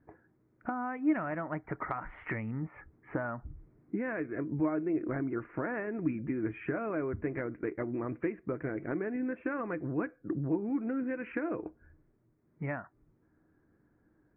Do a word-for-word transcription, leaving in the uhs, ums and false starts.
Uh, you know, I don't like to cross streams, so... Yeah, well, I think I'm your friend. We do the show. I would think I would say, I'm on Facebook, and I'm like, I'm ending the show. I'm like, what? Who knew we had a show? Yeah.